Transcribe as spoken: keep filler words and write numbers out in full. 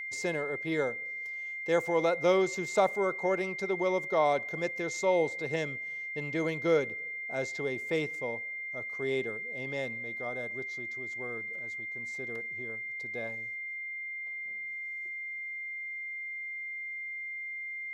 sinner appear. Therefore, let those who suffer according to the will of God commit their souls to him in doing good as to a faithful uh, Creator. Amen. May God add richly to his word as we consider it here today.